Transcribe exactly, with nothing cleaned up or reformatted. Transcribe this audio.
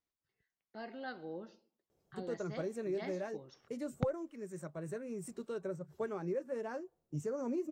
Per l'agost, a las seis ya es fosc. Ellos fueron quienes desaparecieron el Instituto de Transporte. Bueno, a nivel federal hicieron lo mismo.